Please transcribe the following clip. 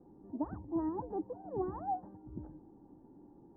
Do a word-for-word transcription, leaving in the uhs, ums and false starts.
That time the theme was